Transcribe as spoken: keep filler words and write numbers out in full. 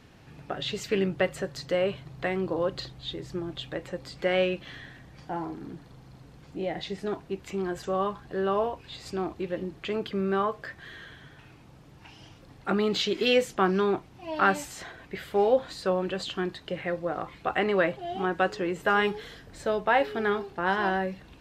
but she's feeling better today, thank God. She's much better today. Um, yeah, she's not eating as well a lot. She's not even drinking milk. I mean, she is, but not as before, so I'm just trying to get her well. But anyway, my battery is dying, so bye for now. Bye.